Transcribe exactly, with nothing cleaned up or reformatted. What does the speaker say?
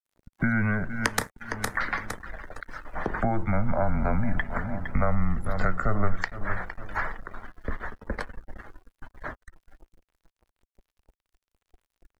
ürünü bozmanın anlamı yok. Namımızı takalım.